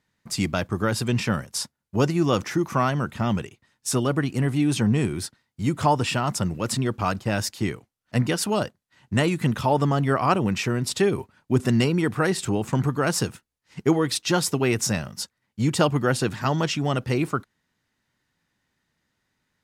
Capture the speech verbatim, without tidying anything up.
To you by Progressive Insurance. Whether you love true crime or comedy, celebrity interviews or news, you call the shots on what's in your podcast queue. And guess what? Now you can call them on your auto insurance too with the Name Your Price tool from Progressive. It works just the way it sounds. You tell Progressive how much you want to pay for